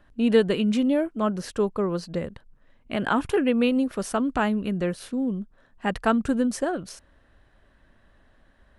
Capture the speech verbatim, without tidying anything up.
Neither the engineer nor the stoker was dead, and after remaining for some time in their swoon, had come to themselves.